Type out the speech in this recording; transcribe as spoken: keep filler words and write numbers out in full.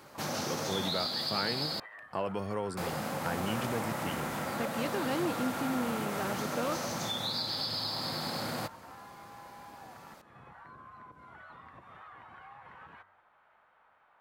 Odpoveď iba fajn alebo hrozný a nič medzi tým. Tak je to veľmi intimný zážitok.